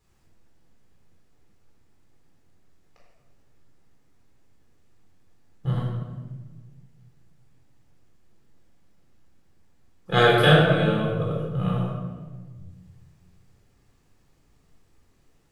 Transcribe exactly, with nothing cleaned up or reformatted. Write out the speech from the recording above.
Erken mi yani o kadar? Ha.